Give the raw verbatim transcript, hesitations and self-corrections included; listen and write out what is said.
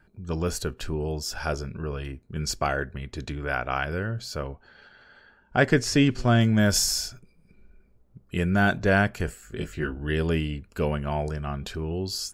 the list of tools hasn't really inspired me to do that either. So I could see playing this in that deck if if you're really going all in on tools.